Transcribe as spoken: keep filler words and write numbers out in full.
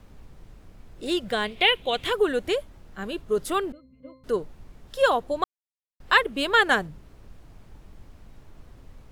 এই গানটার কথাগুলোতে আমি প্রচণ্ড বিরক্ত। কি অপমান আর বেমানান!